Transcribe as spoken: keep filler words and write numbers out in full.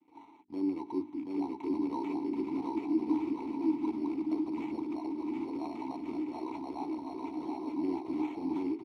vennero colpiti anche numerosi molti discendenti